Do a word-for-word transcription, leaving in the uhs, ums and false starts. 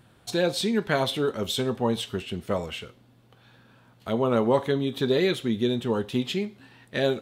Dad, Senior Pastor of Centerpoints Christian Fellowship. I want to welcome you today as we get into our teaching. And